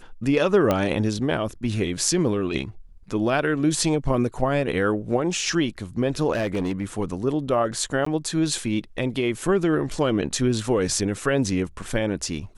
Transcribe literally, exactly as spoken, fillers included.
The other eye and his mouth behave similarly, the latter loosing upon the quiet air one shriek of mental agony before the little dog scrambled to his feet and gave further employment to his voice in a frenzy of profanity.